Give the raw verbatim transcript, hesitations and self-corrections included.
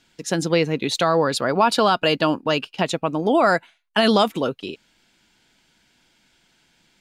extensively as I do Star Wars, where I watch a lot, but I don't like catch up on the lore. And I loved Loki.